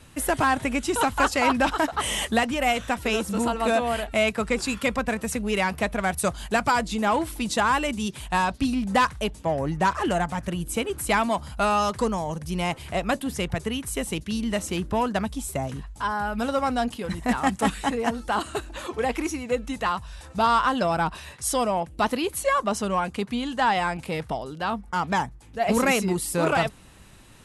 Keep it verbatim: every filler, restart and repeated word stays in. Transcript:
Questa parte che ci sta facendo la diretta Facebook, ecco, che, ci, che potrete seguire anche attraverso la pagina ufficiale di uh, Pilda e Polda. Allora Patrizia, iniziamo uh, con ordine, eh, ma tu sei Patrizia, sei Pilda, sei Polda, ma chi sei? Uh, me lo domando anch'io ogni tanto in realtà, una crisi di identità. Ma allora, sono Patrizia, ma sono anche Pilda e anche Polda. Ah beh, eh, un sì, rebus sì, un re-